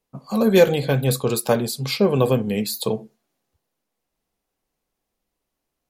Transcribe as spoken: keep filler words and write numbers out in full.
ale wierni chętnie skorzystali z mszy w nowym miejscu.